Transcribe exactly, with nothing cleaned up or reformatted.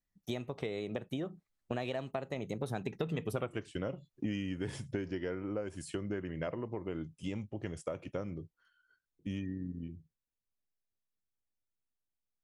tiempo que he invertido, una gran parte de mi tiempo se va en TikTok y me puse a reflexionar y de, de llegar a la decisión de eliminarlo por el tiempo que me estaba quitando. Y